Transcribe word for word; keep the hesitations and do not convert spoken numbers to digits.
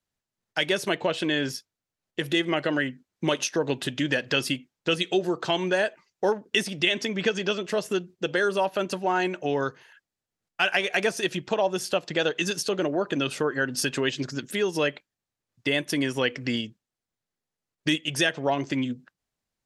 I guess my question is, if David Montgomery might struggle to do that, does he does he overcome that? Or is he dancing because he doesn't trust the, the Bears offensive line? Or I, I guess if you put all this stuff together, is it still going to work in those short yardage situations? Because it feels like dancing is like the the exact wrong thing you